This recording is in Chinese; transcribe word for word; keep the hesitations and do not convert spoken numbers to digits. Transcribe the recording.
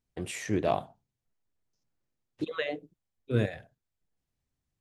去的，因为对。